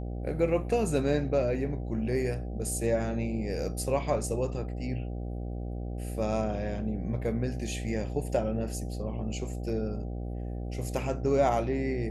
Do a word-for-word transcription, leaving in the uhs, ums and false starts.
جربتها زمان بقى أيام الكلية، بس يعني بصراحة إصاباتها كتير، فيعني ما كملتش فيها، خفت على نفسي بصراحة. أنا شفت شفت حد وقع عليه